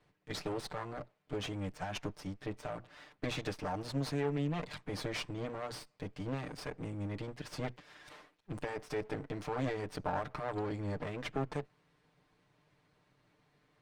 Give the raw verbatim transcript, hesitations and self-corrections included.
ist losgegangen, du hast irgendwie zehn Stutz Eintritt gezahlt, bist in das Landesmuseum rein, ich bin sonst niemals dort rein, es hat mich irgendwie nicht interessiert. Und dann hat es dort im Foyer eine Bar gehabt, die irgendwie eine Band gespielt hat.